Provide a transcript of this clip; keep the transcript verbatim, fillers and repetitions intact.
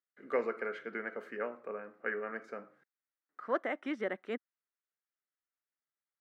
gazdakereskedőnek a fia, talán, ha jól emlékszem. Kotek kisgyerekként